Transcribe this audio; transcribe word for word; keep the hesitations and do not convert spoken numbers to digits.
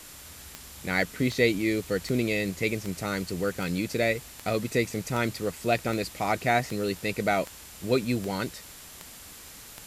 Now, I appreciate you for tuning in, taking some time to work on you today. I hope you take some time to reflect on this podcast and really think about what you want